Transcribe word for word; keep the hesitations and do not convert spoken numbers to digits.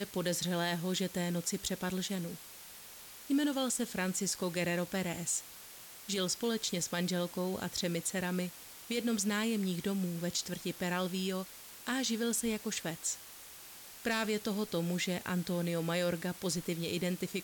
podezřelého, že té noci přepadl ženu. Jmenoval se Francisco Guerrero Pérez. Žil společně s manželkou a třemi dcerami v jednom z nájemních domů ve čtvrti Peralvillo a živil se jako švec. Právě tohoto muže Antonio Mayorga pozitivně identifikoval